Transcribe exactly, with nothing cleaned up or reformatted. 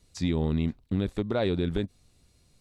Nel febbraio del venti